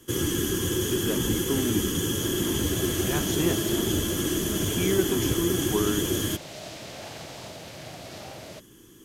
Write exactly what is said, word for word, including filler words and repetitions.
is that we believe. That's it. Hear the true word